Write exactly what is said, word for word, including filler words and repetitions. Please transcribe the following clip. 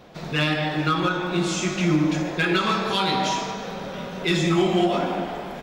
that Namal Institute, that Namal College is no more.